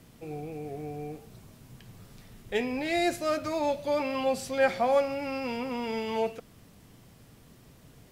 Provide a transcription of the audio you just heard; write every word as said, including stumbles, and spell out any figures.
إني صدوق مصلح